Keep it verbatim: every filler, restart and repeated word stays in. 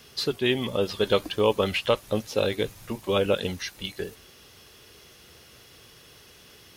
Außerdem als Redakteur beim Stadtanzeiger Dudweiler im Spiegel.